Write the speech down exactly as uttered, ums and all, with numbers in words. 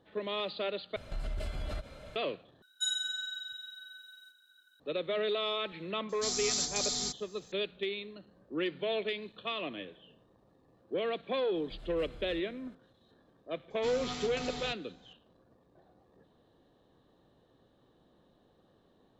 from our satisfaction that a very large number of the inhabitants of the thirteen revolting colonies were opposed to rebellion, opposed to independence.